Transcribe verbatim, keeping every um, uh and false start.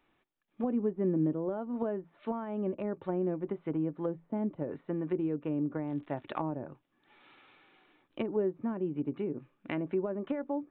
What he was in the middle of was flying an airplane over the city of Los Santos in the video game Grand Theft Auto. It was not easy to do, and if he wasn't careful,